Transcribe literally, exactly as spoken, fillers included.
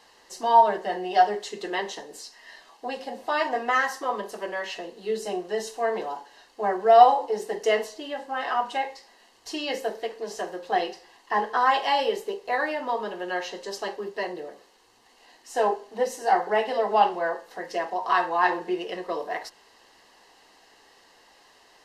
smaller than the other two dimensions. We can find the mass moments of inertia using this formula, where rho is the density of my object, t is the thickness of the plate, and I A is the area moment of inertia, just like we've been doing. So this is our regular one where, for example, I Y would be the integral of x.